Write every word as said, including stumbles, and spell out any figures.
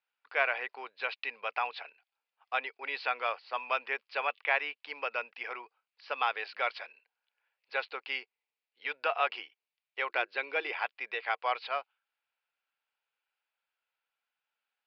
लुका रहेको जस्टिन बताउँछन् अनि उनीसँग सम्बन्धित चमत्कारी किम्वदन्तीहरू समावेश गर्छन्, जस्तो कि युद्ध अघि एउटा जङ्गली हात्ती देखा पर्छ